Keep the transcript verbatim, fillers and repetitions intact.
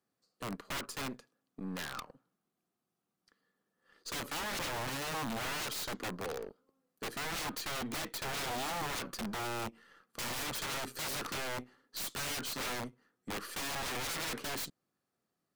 important now. So if you want to win your Super Bowl, if you want to get to where you want to be financially, physically, spiritually, your family, whatever the case,